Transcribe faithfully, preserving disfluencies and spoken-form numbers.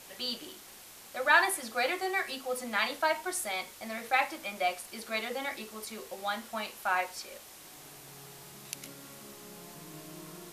the B B. The roundness is greater than or equal to ninety-five percent and the refractive index is greater than or equal to one point five two.